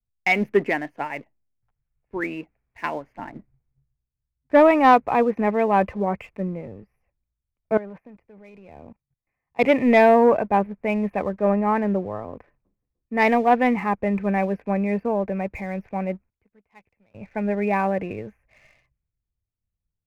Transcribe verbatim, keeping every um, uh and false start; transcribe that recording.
ends the genocide. Free Palestine. Growing up, I was never allowed to watch the news or listen to the radio. I didn't know about the things that were going on in the world. nine eleven happened when I was one year old, and my parents wanted to protect me from the realities